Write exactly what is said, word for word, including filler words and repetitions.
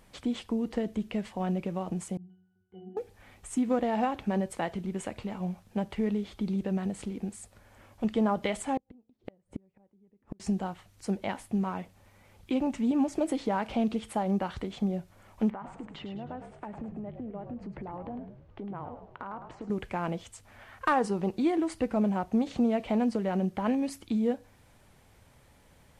richtig gute, dicke Freunde geworden sind. Sie wurde erhört, meine zweite Liebeserklärung, natürlich die Liebe meines Lebens. Und genau deshalb bin ich es, die euch heute hier begrüßen darf, zum ersten Mal. Irgendwie muss man sich ja erkenntlich zeigen, dachte ich mir. Und was gibt Schöneres, als mit netten Leuten zu plaudern? Genau, absolut gar nichts. Also, wenn ihr Lust bekommen habt, mich näher kennenzulernen, dann müsst ihr